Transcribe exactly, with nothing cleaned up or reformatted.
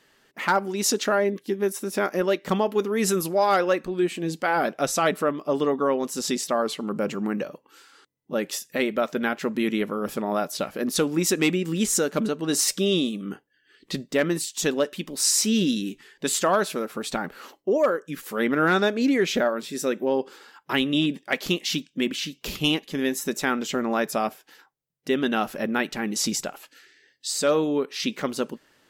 have Lisa try and convince the town and like come up with reasons why light pollution is bad, aside from a little girl wants to see stars from her bedroom window. Like, hey, about the natural beauty of Earth and all that stuff. And so Lisa, maybe Lisa comes up with a scheme to demonstrate, to let people see the stars for the first time. Or you frame it around that meteor shower and she's like, well, I need, I can't, she, maybe she can't convince the town to turn the lights off dim enough at nighttime to see stuff. So she comes up with